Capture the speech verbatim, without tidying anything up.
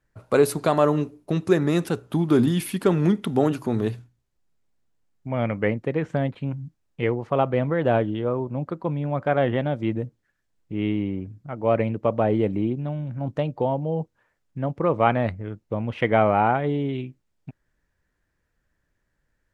Parece que o camarão complementa tudo ali e fica muito bom de comer. Mano, bem interessante, hein? Eu vou falar bem a verdade. Eu nunca comi um acarajé na vida. E agora indo pra Bahia ali, não, não tem como não provar, né? Eu- Vamos chegar lá e